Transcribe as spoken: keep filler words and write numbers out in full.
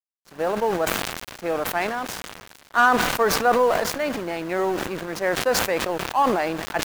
It's available with Toyota Finance, and for as little as ninety-nine euro you can reserve this vehicle online at